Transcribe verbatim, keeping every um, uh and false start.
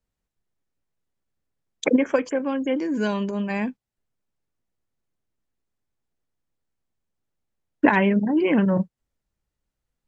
Ele foi te evangelizando, né? Ah, eu imagino.